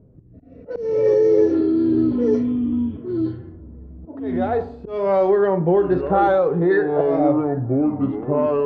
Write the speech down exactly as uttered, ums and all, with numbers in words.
Okay, guys, so uh, we're gonna board this coyote here. Uh, we're gonna board this coyote.